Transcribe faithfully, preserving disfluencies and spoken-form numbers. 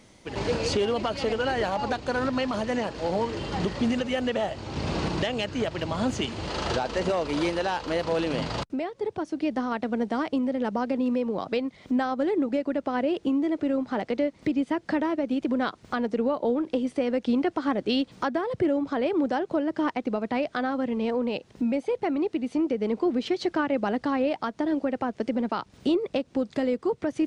සියලුම පක්ෂයක දාලා යහපතක් කරන්න මේ මහජනයාට ඔහොම දුක් විඳින්න තියන්න බෑ. දැන් ඇති අපිට මහන්සි. රත් ෂෝක් ඊයේ ඉඳලා මේ පොලිමේ. මේ අතර පසුගිය දහඅට වනදා ඉන්ධන ලබා ගැනීමේ මුවාවෙන් නාවල නුගේගොඩ පාරේ ඉන්ධන පිරවුම් හලකට පිරිසක් කඩා වැදී තිබුණා. අනතුරුව ඔවුන් එහි සේවකීන්ට පහර දී අදාළ පිරවුම් හලේ මුදල් කොල්ලකා ඇති බවටයි අනාවරණය වුණේ. මෙසේ පැමිණි පිරිසින් දෙදෙනෙකු විශේෂ කාර්ය බලකායේ අත්අඩංගුවට පත්ව තිබෙනවා. ඉන් එක් පුද්ගලයෙකු ප්‍රසිද්ධ